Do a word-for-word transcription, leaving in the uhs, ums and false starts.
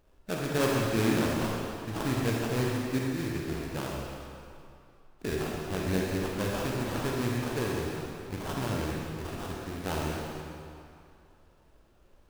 Have you got a deal? You see that place gives you the good job. Yes, have you had your blessing instead of instead? It's mine, it's a desire.